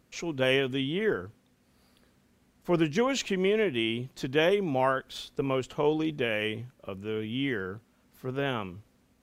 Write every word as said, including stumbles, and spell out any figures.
special day of the year. For the Jewish community, today marks the most holy day of the year for them.